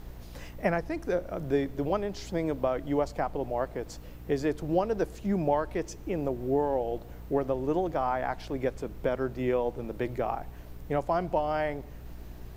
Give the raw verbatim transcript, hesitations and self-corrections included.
And I think the, uh, the, the one interesting thing about U S capital markets is it's one of the few markets in the world where the little guy actually gets a better deal than the big guy. You know, if I'm buying